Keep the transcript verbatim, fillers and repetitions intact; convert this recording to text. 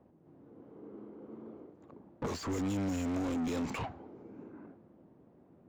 Позвони моему агенту.